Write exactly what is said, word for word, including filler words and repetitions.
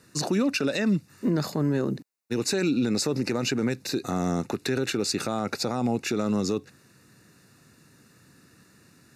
הזכויות שלהם. נכון מאוד. אני רוצה לנסות, מכיוון שבאמת הכותרת של השיחה הקצרה מאוד שלנו הזאת,